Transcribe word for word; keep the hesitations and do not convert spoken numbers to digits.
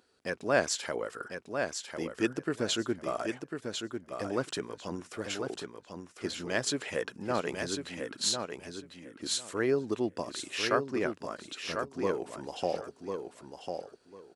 At last, however, at last, however, they bid the professor goodbye, bid the professor goodbye, and left him upon the threshold. Left him upon the threshold. His massive head nodding his adieus, nodding his adieus. His frail little body sharply outlined by the glow from the hall, glow from the hall.